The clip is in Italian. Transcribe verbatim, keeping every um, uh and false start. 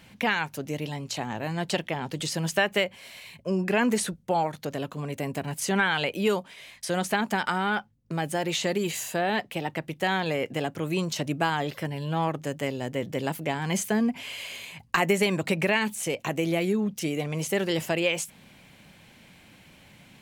cercato di rilanciare, hanno cercato, ci sono state un grande supporto della comunità internazionale. Io sono stata a Mazar-i Sharif, che è la capitale della provincia di Balkh nel nord del, del, dell'Afghanistan, ad esempio, che grazie a degli aiuti del Ministero degli Affari Esteri